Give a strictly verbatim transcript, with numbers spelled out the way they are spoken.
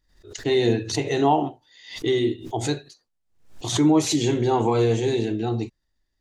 très, très énorme. Et en fait, parce que moi aussi, j'aime bien voyager, j'aime bien découvrir